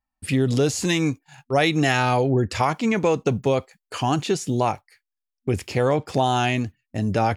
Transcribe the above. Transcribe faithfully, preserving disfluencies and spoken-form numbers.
If you're listening right now, we're talking about the book Conscious Luck with Carol Klein and Doctor